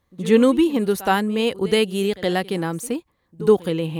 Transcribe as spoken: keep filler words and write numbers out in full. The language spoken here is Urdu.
جنوبی ہندوستان میں ادے گیری قلعہ کے نام سے دو قلعے ہیں۔